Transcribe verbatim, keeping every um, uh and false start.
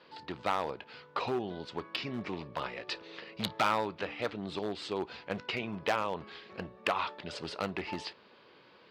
devoured, coals were kindled by it. He bowed the heavens also, and came down, and darkness was under his